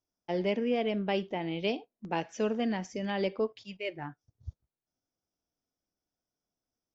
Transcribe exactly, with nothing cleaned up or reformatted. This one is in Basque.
Alderdiaren baitan ere Batzorde Nazionaleko kide da.